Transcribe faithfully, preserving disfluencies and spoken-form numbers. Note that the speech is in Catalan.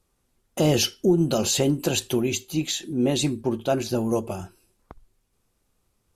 És un dels centres turístics més importants d'Europa.